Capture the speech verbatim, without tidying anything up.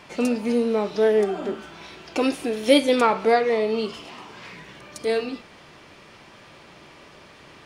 Come visit my brother. Come visit my brother and me. Feel me?